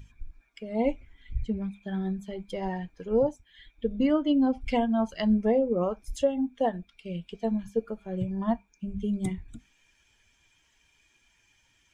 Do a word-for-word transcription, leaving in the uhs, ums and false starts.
Oke, cuma keterangan saja. Terus, the building of canals and railroads strengthened. Oke, kita masuk ke kalimat intinya.